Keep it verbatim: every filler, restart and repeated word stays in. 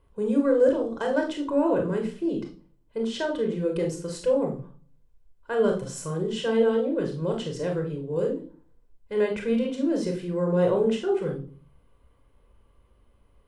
When you were little, I let you grow at my feet and sheltered you against the storm. I let the sun shine on you as much as ever he would, and I treated you as if you were my own children.